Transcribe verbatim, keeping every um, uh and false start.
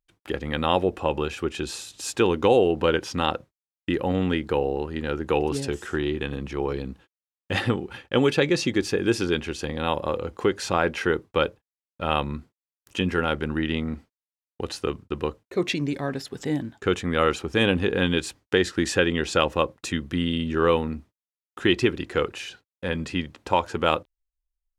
getting a novel published, which is still a goal, but it's not the only goal. You know, the goal is yes. to create and enjoy, and, and and which I guess you could say, this is interesting, and I'll, a quick side trip, but um, Ginger and I have been reading, what's the, the book? Coaching the Artist Within. Coaching the Artist Within, and and it's basically setting yourself up to be your own creativity coach. And he talks about